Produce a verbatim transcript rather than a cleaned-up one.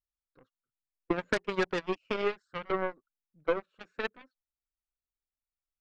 Pues piensa que yo te dije solo dos recetas.